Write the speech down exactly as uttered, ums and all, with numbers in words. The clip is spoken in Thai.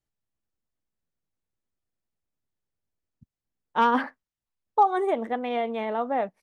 อ่ะพอมันเห็นคะแนนไงแล้วแบบ